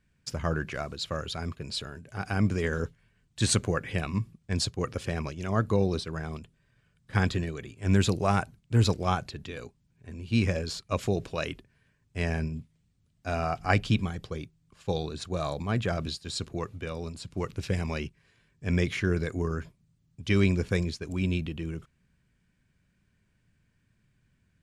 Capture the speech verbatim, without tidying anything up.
It's the harder job as far as I'm concerned. I- I'm there to support him and support the family. You know, our goal is around continuity, and there's a lot there's a lot to do, and he has a full plate, and uh, I keep my plate full as well. My job is to support Bill and support the family and make sure that we're doing the things that we need to do to